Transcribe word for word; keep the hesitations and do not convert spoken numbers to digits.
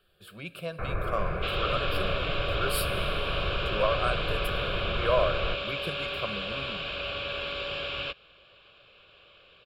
is we can become, if we're unattentive, listening to our identity, who we are, we can become